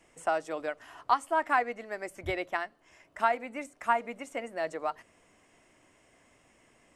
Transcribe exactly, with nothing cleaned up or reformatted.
mesaj yolluyorum. Asla kaybedilmemesi gereken, kaybedir, kaybedirseniz ne acaba?